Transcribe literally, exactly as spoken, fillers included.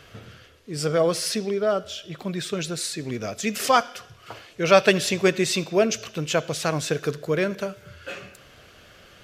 Isabel, acessibilidades e condições de acessibilidades. E, de facto, eu já tenho cinquenta e cinco anos, portanto já passaram cerca de quarenta.